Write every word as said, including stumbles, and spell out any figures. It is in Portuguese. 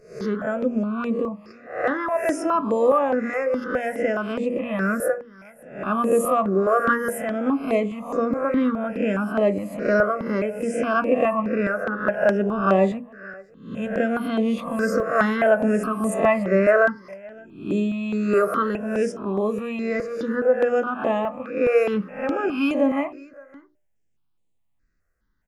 ajudando muito. Ela é uma pessoa boa, né? A gente conhece ela desde criança. É uma pessoa boa, mas assim, ela não quer de forma nenhuma criança. Ela disse que ela não quer, que se ela ficar com criança, ela pode fazer bobagem. Então assim, a gente conversou com ela, conversou com os pais dela. E eu falei com meu esposo e a gente resolveu adotar, porque é uma vida, né?